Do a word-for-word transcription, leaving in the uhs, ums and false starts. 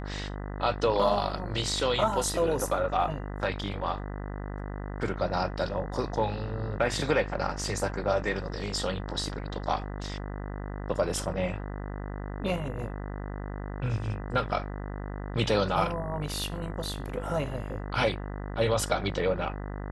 あとは、ミッションインああ、ポッシブルとかそうですか。はが、い。最近は来るかなって、あの、こ今来週ぐらいかな、新作が出るので、ミッションインポッシブルとかとかですかね。ええええ。うんうん。なんか、見たようなああ、ミッションインポッシブル。はいはいはい。はい、ありますか？見たような